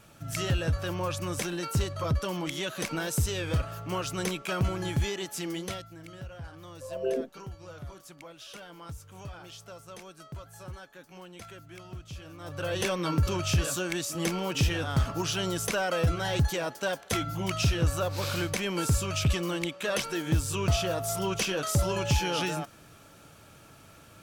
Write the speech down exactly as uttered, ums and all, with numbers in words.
деле ты можно залететь, потом уехать на север. Можно никому не верить и менять номера, но земля круглая, хоть и большая Москва. Мечта заводит пацана, как Моника Белуччи. Над районом тучи, совесть не мучает. Уже не старые Найки, а тапки Гуччи. Запах любимой сучки, но не каждый везучий. От случая к случаю жизнь